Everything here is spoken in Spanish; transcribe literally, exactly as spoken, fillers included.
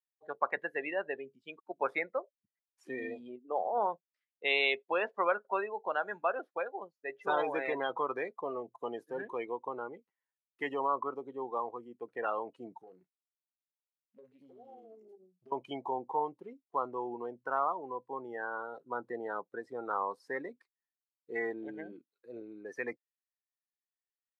los paquetes de vida de veinticinco por ciento. Sí. Y no, eh, puedes probar el código Konami en varios juegos. De hecho, ¿sabes de eh... qué me acordé con, con esto del uh-huh. código Konami? Que yo me acuerdo que yo jugaba un jueguito que era Donkey Kong. Donkey Kong Country, cuando uno entraba, uno ponía, mantenía presionado Select, el, uh-huh. el Select